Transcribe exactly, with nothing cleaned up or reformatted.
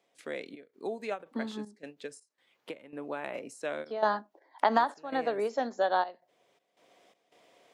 free. You, all the other pressures mm-hmm. can just get in the way. So yeah, and that's one of the reasons that I've